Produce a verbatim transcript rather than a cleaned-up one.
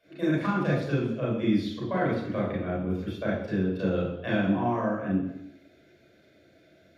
In the context of, of these requirements we're talking about with respect to, to M M R and